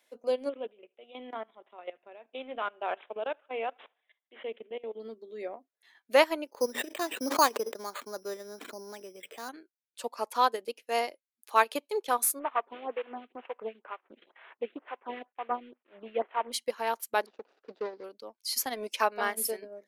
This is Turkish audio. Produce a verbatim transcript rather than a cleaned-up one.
yaptıklarınızla birlikte yeniden hata yaparak, yeniden ders alarak hayat bir şekilde yolunu buluyor. Ve hani konuşurken şunu fark ettim aslında bölümün sonuna gelirken. Çok hata dedik ve fark ettim ki aslında hatalar benim hayatıma çok renk katmış. Ve hiç hata yapmadan bir yaşanmış bir hayat bence çok sıkıcı olurdu. Düşünsene mükemmelsin.